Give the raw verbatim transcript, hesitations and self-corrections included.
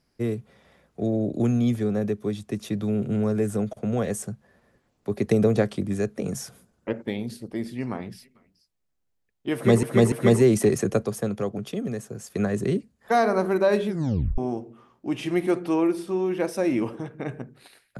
o, o nível, né, depois de ter tido um- uma lesão como essa. Porque tendão de Aquiles é tenso. É tenso, é tenso demais. E eu fiquei, Mas, eu fiquei, eu mas, mas e fiquei, aí, você tá torcendo pra algum time nessas finais aí? cara, na verdade, o, o time que eu torço já saiu.